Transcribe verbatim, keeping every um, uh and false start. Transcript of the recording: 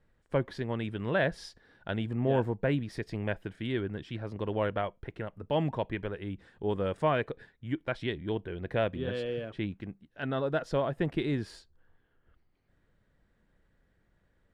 focusing on even less and even more yeah. of a babysitting method for you, in that she hasn't got to worry about picking up the bomb copy ability or the fire. Co- you, that's you. You're doing the Kirbiness. Yeah, yeah, yeah. She can, and like that. So I think it is.